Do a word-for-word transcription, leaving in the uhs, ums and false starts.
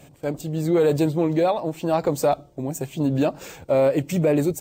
On fait un petit bisou à la James Bond Girl, on finira comme ça. Au moins, ça finit bien. Euh, et puis, bah, les autres